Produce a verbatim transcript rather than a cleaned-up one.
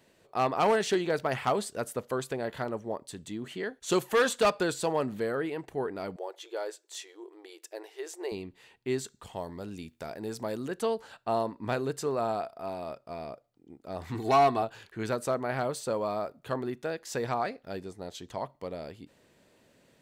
Um, I want to show you guys my house. That's the first thing I kind of want to do here. So first up, there's someone very important I want you guys to meet, and his name is Carmelita, and is my little, um, my little, uh, uh, uh, Um, llama who's outside my house. So uh Carmelita, say hi. Uh, he doesn't actually talk, but uh he